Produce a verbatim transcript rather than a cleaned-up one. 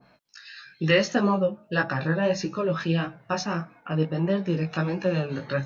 De este modo, la carrera de Psicología pasa a depender directamente del Rector.